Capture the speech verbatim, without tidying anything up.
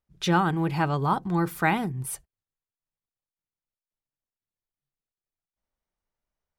John would have a lot more friends.